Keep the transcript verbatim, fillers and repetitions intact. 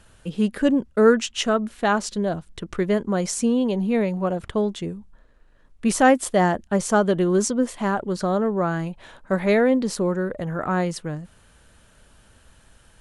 He couldn't urge Chub fast enough to prevent my seeing and hearing what I've told you. Besides that, I saw that Elizabeth's hat was on awry, her hair in disorder, and her eyes red.